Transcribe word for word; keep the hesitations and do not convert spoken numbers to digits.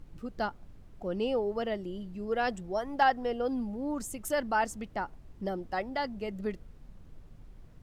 ಅದ್ಭುತ! ಕೊನೆ ಓವರಲ್ಲಿ ಯುವರಾಜ್ ಒಂದಾದ್ಮೇಲೊಂದ್ ಮೂರ್ ಸಿಕ್ಸರ್ ಬಾರ್ಸ್‌ಬಿಟ್ಟ, ನಮ್ ತಂಡ ಗೆದ್ಬಿಡ್ತು.